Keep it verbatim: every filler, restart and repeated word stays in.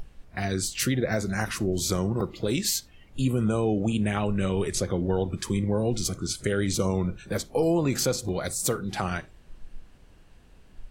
as treated as an actual zone or place, even though we now know it's like a world between worlds. It's like this fairy zone that's only accessible at certain time.